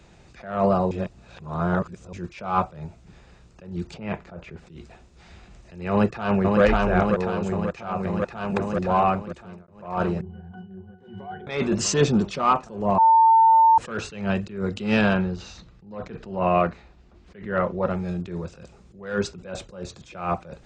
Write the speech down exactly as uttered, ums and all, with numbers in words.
parallel your chopping, then you can't cut your feet. And the only time we break that, the only time we only time, the only time with the log between our body and you've already made the decision to chop the log. The first thing I do again is look at the log, figure out what I'm going to do with it. Where's the best place to chop it?